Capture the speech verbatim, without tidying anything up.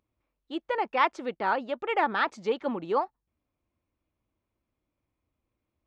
இத்தனை கேட்ச் விட்டா எப்படிடா மேட்ச் ஜெயிக்க முடியும்?